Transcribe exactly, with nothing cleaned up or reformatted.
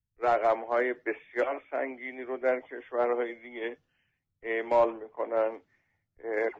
رقم‌های بسیار سنگینی رو در کشورهای دیگه اعمال میکنن.